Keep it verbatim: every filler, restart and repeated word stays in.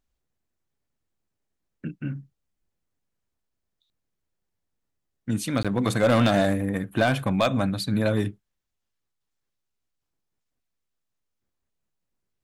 Encima hace poco sacaron una de Flash con Batman, no sé ni la vi.